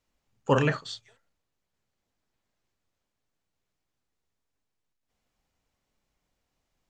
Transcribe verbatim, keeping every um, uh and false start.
por lejos.